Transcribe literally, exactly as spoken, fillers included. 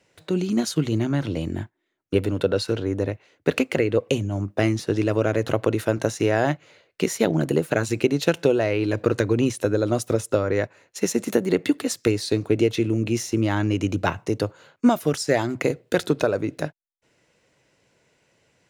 Cartolina su Lina Merlin. Mi è venuto da sorridere, perché credo, e non penso di lavorare troppo di fantasia, eh, che sia una delle frasi che di certo lei, la protagonista della nostra storia, si è sentita dire più che spesso in quei dieci lunghissimi anni di dibattito, ma forse anche per tutta la vita.